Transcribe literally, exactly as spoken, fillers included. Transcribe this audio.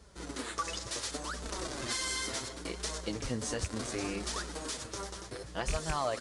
inconsistency. And I somehow like